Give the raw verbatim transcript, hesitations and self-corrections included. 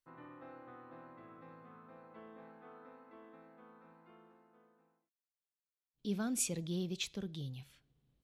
Иван Сергеевич Тургенев.